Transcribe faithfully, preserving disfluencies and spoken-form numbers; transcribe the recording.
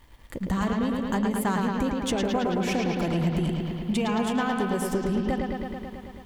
ધાર્મિક અને સાહિત્યિક ચળવળો શરૂ કરી હતી, જે આજના દિવસ સુધી